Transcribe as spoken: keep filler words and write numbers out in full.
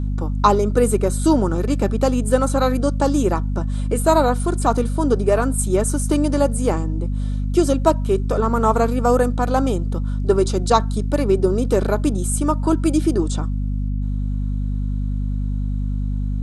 Alle imprese che assumono e ricapitalizzano sarà ridotta l'I R A P e sarà rafforzato il fondo di garanzia a sostegno delle aziende. Chiuso il pacchetto, la manovra arriva ora in Parlamento, dove c'è già chi prevede un iter rapidissimo a colpi di fiducia.